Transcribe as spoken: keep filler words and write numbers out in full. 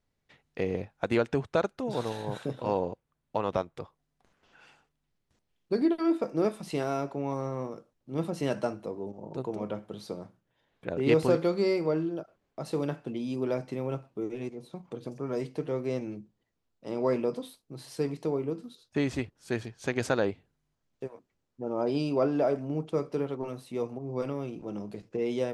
Eh, ¿a ti igual te gusta harto o no, o, o no tanto? Lo que no me, fa- no me fascina como... No me fascina tanto como, como ¿Tanto? otras personas. Claro. Y Y o sea, después, creo que igual hace buenas películas, tiene buenos papeles y eso. Por ejemplo, la he visto creo que en, en White Lotus. No sé si has visto White Lotus. sí, sí, sí, sí, sé que sale ahí. Sí, bueno, Bueno, ahí igual hay muchos actores reconocidos muy buenos y bueno, que esté ella